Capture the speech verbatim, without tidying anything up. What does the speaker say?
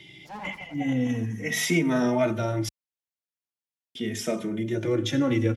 Eh, eh sì, ma guarda, che è stato l'ideatore, cioè non l'ideatore,